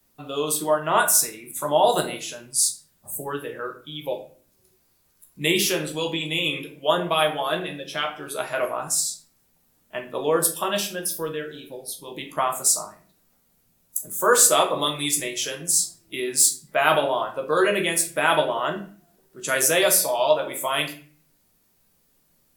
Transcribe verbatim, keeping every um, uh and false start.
those who are not saved from all the nations for their evil. Nations will be named one by one in the chapters ahead of us, and the Lord's punishments for their evils will be prophesied. And first up among these nations is Babylon. The burden against Babylon, which Isaiah saw, that we find